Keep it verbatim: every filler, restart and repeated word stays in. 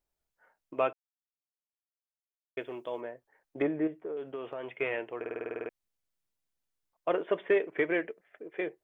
बाकी सुनता हूँ मैं, दिलजीत दोसांझ के हैं थोड़े। और सबसे फेवरेट फे